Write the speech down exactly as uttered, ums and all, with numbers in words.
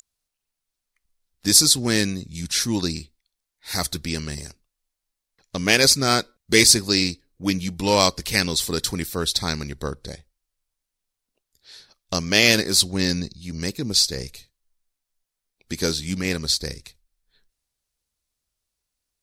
This is when you truly have to be a man. A man is not basically when you blow out the candles for the twenty-first time on your birthday. A man is when you make a mistake because you made a mistake.